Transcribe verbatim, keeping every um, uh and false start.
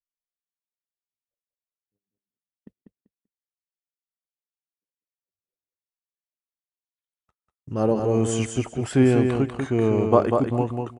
Bah alors, euh, si je peux te conseiller un truc, euh, bah écoute, moi,